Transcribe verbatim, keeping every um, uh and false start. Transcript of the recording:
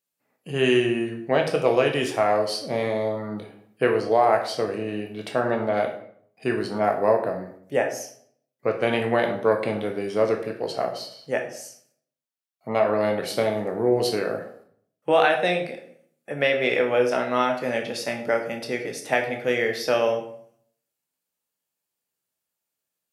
He went to the lady's house and it was locked, so he determined that he was not welcome. Yes. But then he went and broke into these other people's house. Yes. I'm not really understanding the rules here. Well, I think maybe it was unlocked and they're just saying broke into because technically you're still